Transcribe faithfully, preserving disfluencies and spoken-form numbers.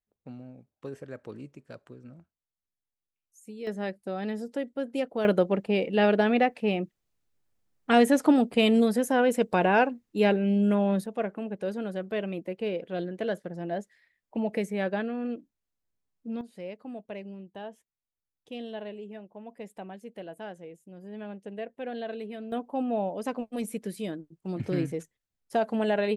como puede ser la política, pues, ¿no? Sí, exacto. En eso estoy pues de acuerdo, porque la verdad, mira que a veces como que no se sabe separar y al no separar como que todo eso no se permite que realmente las personas como que se hagan un, no sé, como preguntas que en la religión como que está mal si te las haces, no sé si me va a entender, pero en la religión no como, o sea, como institución, como tú Ujú. dices. O sea, como en la religión